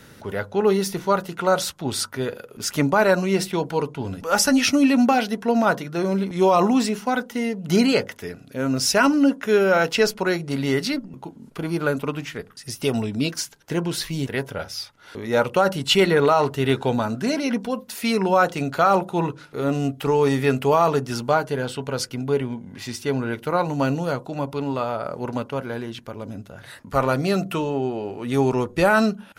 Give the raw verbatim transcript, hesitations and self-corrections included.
Acolo este foarte clar spus că schimbarea nu este oportună. Asta nici nu e limbaj diplomatic, dar e o aluzie foarte directă. Înseamnă că acest proiect de lege cu privire la introducerea sistemului mixt trebuie să fie retras. Iar toate celelalte recomandări ele pot fi luate în calcul într-o eventuală dezbatere asupra schimbării sistemului electoral, numai nu acum până la următoarele alegeri parlamentare. Parlamentul European